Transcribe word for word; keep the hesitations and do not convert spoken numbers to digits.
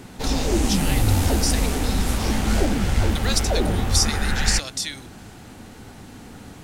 cold, giant, pulsating ball of fire. The rest of the group say they just saw two